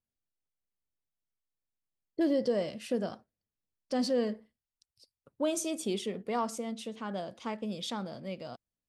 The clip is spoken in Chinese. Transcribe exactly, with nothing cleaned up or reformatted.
对对对，是的。但是温馨提示，不要先吃它的，他给你上的那个。